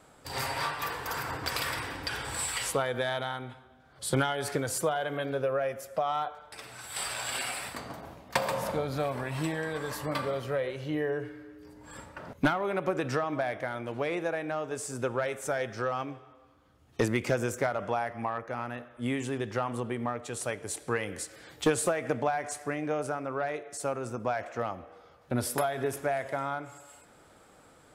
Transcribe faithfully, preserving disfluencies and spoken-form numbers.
Slide that on. So now we're just gonna slide them into the right spot. This goes over here, this one goes right here. Now we're gonna put the drum back on. The way that I know this is the right side drum is because it's got a black mark on it. Usually the drums will be marked just like the springs. Just like the black spring goes on the right, so does the black drum. I'm gonna slide this back on.